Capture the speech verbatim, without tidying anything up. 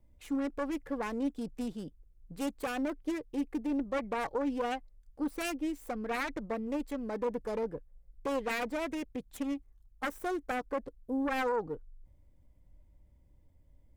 भिक्षुएं भविक्खवाणी कीती ही जे चाणक्य इक दिन बड्डा होइयै कुसै गी सम्राट बनने च मदद करग ते राजा दे पिच्छें असल ताकत उ'ऐ होग।